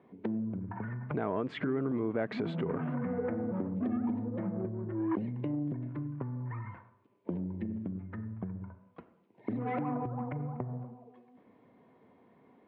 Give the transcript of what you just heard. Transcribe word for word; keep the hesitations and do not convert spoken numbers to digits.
Now unscrew and remove access door.